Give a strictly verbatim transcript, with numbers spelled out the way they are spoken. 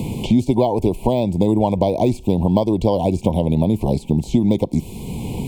She used to go out with her friends, and they would want to buy ice cream. Her mother would tell her, I just don't have any money for ice cream. She would make up these